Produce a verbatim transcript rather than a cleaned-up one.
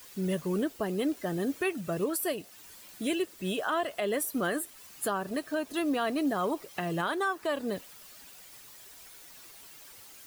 مےٚ گوٚو نہٕ پننین کنن پیٹھ بھروسے ییٚلہ پی آر ایلس منٛز ژارنہٕ خٲطرٕ میانہ ناوک اعلان آو کرنہٕ۔